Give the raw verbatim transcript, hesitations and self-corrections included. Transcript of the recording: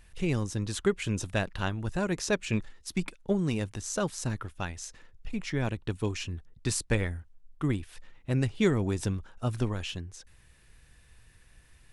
Tales and descriptions of that time, without exception, speak only of the self-sacrifice, patriotic devotion, despair, grief, and the heroism of the Russians.